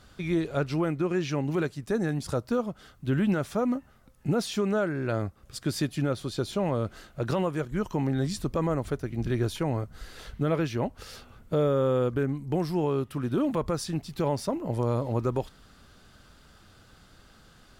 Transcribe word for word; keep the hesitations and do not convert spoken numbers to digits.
Adjoint de région Nouvelle-Aquitaine et administrateur de l'UNAFAM nationale, parce que c'est une association euh, à grande envergure, comme il existe pas mal en fait, avec une délégation euh, dans la région. Euh, ben, bonjour euh, tous les deux, on va passer une petite heure ensemble. On va, on va d'abord